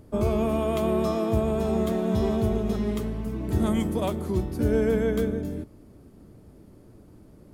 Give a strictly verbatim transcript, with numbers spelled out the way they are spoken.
깜빡 후퇴